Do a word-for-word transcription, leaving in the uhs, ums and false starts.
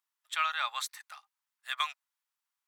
ଅଞ୍ଚଳରେ ଅବସ୍ଥିତ ଏବଂ